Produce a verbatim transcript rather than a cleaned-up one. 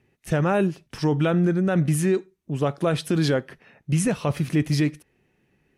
temel problemlerinden bizi uzaklaştıracak, bizi hafifletecek.